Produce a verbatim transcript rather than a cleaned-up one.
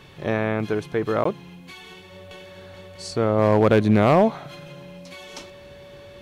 And there's paper out. So what I do now